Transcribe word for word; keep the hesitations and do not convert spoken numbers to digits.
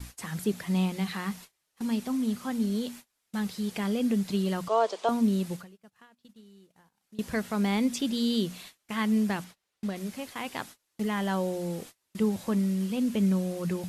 สามสิบคะแนนนะคะทำไมต้องมีข้อนี้บางทีการเล่นดนตรีเราก็จะต้องมีบุคลิกภาพที่ดีมี performance ที่ดีการแบบเหมือนคล้ายๆกับเวลาเราดูคนเล่นเปียโนดู